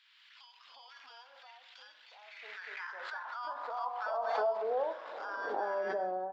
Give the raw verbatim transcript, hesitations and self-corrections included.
I think it's the best of you. And, uh,